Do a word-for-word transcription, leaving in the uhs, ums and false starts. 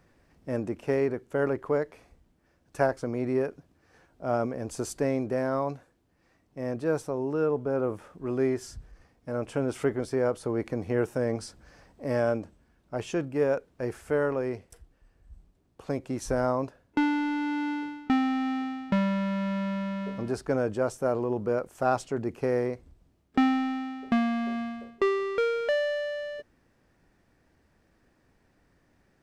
and decay to fairly quick, attacks immediate, um, and sustain down, and just a little bit of release. And I'll turn this frequency up so we can hear things. And I should get a fairly plinky sound. I'm just going to adjust that a little bit. Faster decay.